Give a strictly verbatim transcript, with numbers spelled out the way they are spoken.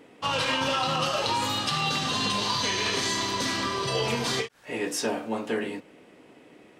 Hey, it's uh, one thirty.